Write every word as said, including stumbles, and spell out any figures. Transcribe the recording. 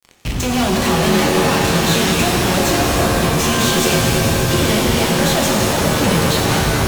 今天我们讨论的这个话题是中国今后有些事件，一人两个摄像头意味着什么？